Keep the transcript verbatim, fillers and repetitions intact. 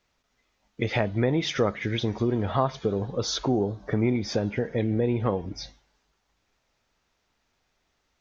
It had many structures including a hospital, a school, community center and many homes.